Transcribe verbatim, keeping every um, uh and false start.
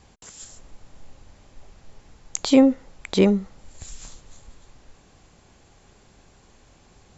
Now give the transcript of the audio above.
тим тим